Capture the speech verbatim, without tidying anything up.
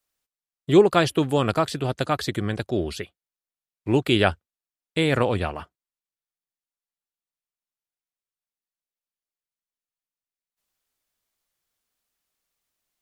Julkaistu vuonna kaksituhattakaksikymmentäkuusi. Lukija Eero Ojala.